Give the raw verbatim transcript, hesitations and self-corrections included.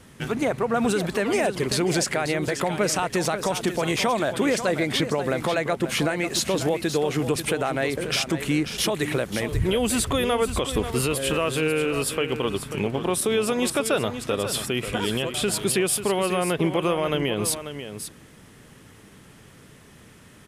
Nie, problemu ze zbytem nie, tylko z uzyskaniem rekompensaty za koszty poniesione. Tu jest największy problem. Kolega tu przynajmniej sto złotych dołożył do sprzedanej sztuki trzody chlebnej. Nie uzyskuje nawet kosztów ze sprzedaży ze swojego produktu. No po prostu jest za niska cena teraz w tej chwili, nie? Wszystko jest sprowadzane, importowane mięso.